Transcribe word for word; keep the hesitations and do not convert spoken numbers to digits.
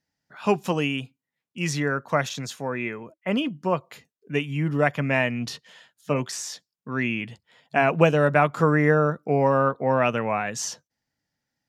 hopefully easier questions for you. Any book that you'd recommend folks read, uh, whether about career or or otherwise?